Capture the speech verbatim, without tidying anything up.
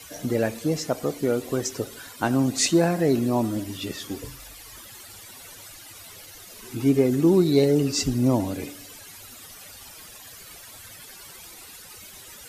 della Chiesa proprio è questo, annunziare il nome di Gesù. Dire Lui è il Signore.